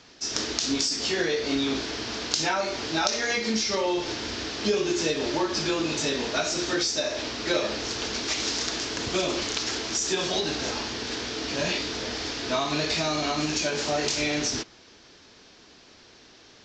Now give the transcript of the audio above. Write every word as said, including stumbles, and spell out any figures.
and you secure it, and you now now you're in control. Build the table. Work to build the table. That's the first step. Go. Boom. Still hold it though. Okay. Now I'm gonna count. I'm gonna try to fight hands.